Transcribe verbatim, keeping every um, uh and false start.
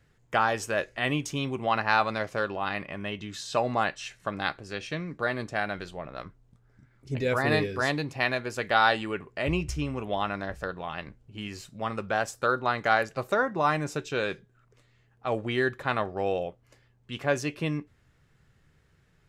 guys that any team would want to have on their third line, and they do so much from that position. Brandon Tanev is one of them. He like definitely Brandon, is. Brandon Tanev is a guy you would any team would want on their third line. He's one of the best third line guys. The third line is such a a weird kind of role because it can